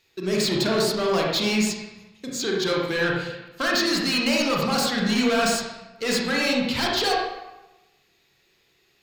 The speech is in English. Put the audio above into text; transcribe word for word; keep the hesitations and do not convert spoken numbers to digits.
It makes your toast smell like cheese. Insert joke there. French is the name of mustard in the U S is bringing ketchup